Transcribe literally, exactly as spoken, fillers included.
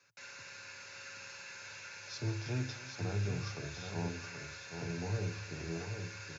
смотреть радио шансон прямой эфир